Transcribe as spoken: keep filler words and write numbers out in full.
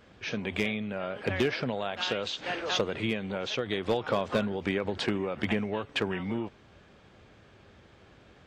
to gain uh, additional access so that he and uh, Sergei Volkov then will be able to uh, begin work to remove